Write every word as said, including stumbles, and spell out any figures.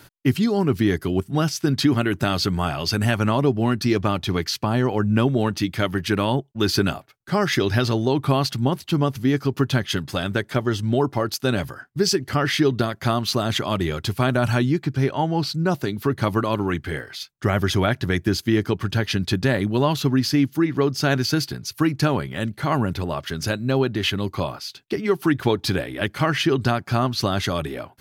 If you own a vehicle with less than two hundred thousand miles and have an auto warranty about to expire or no warranty coverage at all, listen up. CarShield has a low-cost month-to-month vehicle protection plan that covers more parts than ever. Visit carshield.com slash audio to find out how you could pay almost nothing for covered auto repairs. Drivers who activate this vehicle protection today will also receive free roadside assistance, free towing, and car rental options at no additional cost. Get your free quote today at carshield.com slash audio.